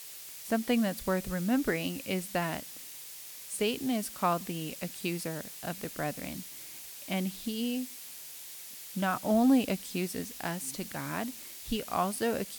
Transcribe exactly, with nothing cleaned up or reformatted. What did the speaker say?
Something that's worth remembering is that Satan is called the accuser of the brethren, and he not only accuses us to God, he also accuses